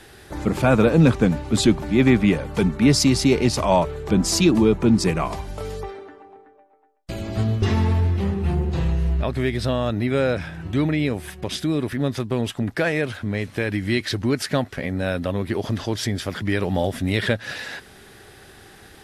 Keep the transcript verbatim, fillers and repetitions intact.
Vir verdere inligting besoek w w w punt b c c s a punt co punt z a. Elke week is daar 'n nuwe dominee of pastoor of iemand wat by ons kom kuier met uh, die week se boodskap en uh, dan ook die oggendgodsdiens wat gebeur om half nege.